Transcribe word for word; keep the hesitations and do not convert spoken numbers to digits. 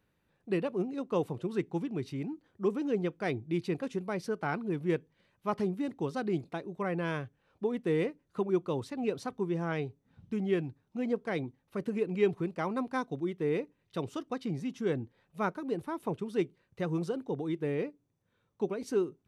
Để đáp ứng yêu cầu phòng chống dịch covid mười chín đối với người nhập cảnh đi trên các chuyến bay sơ tán người Việt và thành viên của gia đình tại Ukraine, Bộ Y tế không yêu cầu xét nghiệm SARS-xê o vê hai. Tuy nhiên, người nhập cảnh phải thực hiện nghiêm khuyến cáo năm K của Bộ Y tế trong suốt quá trình di chuyển và các biện pháp phòng chống dịch theo hướng dẫn của Bộ Y tế. Cục lãnh sự